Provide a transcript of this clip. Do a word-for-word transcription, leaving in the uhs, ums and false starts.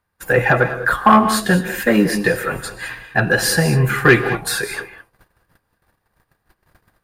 if they have a constant phase difference and the same frequency.